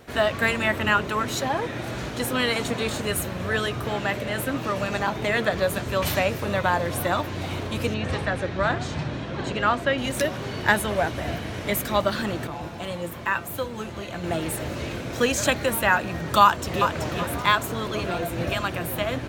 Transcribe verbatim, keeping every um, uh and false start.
The Great American Outdoor Show. Just wanted to introduce you this really cool mechanism for women out there that doesn't feel safe when they're by themselves. You can use this as a brush, but you can also use it as a weapon. It's called the honeycomb, and it is absolutely amazing. Please check this out. You've got to get it. It's absolutely amazing. Again, like I said,